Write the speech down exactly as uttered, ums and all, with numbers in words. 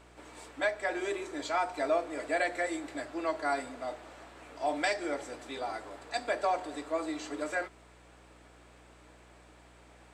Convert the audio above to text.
Meg kell őrizni és át kell adni a gyerekeinknek, unokáinknak a megőrzött világot. Ebbe tartozik az is, hogy az ember